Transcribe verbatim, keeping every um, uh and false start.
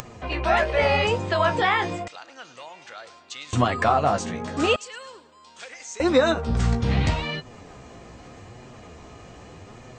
Happy birthday! So what plans? Planning a long drive. Changed my car last week. Me too! Same here.